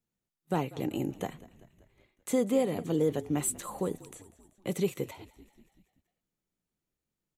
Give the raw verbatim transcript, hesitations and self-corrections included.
Verkligen inte. Tidigare var livet mest skit. Ett riktigt